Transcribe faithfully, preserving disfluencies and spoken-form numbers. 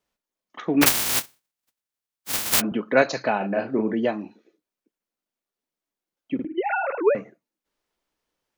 พรุ่ง วันหยุดราชการนะ รู้หรือยัง? หยุด ยาวด้วย